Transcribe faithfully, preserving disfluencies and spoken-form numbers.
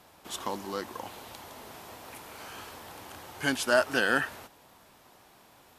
It's called the leg roll. Pinch that there.